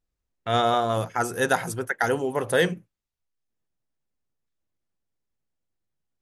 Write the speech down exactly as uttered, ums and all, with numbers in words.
اه حز... ايه ده، حسبتك عليهم اوفر تايم؟